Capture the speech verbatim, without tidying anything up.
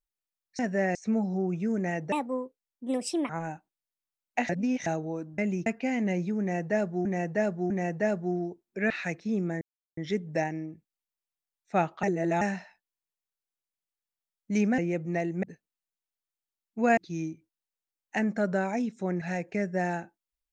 هذا اسمه يوناداب. ابن شمعة. أخذ داود ملك. كان يوناداب ناداب ناداب حكيما جدا، فقال له: لماذا يا ابن الملك؟ وكي أنت ضعيف هكذا